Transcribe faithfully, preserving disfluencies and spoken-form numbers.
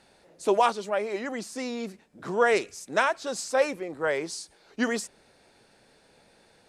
So watch this right here. You receive grace, not just saving grace. You receive